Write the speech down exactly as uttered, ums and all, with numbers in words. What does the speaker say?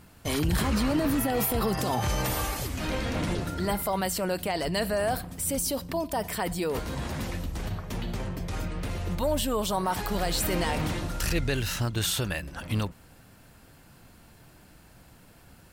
Et une radio ne vous a offert autant. L'information locale à neuf heures, c'est sur Pontac Radio. Bonjour Jean-Marc Courage-Sénac. Très belle fin de semaine. Une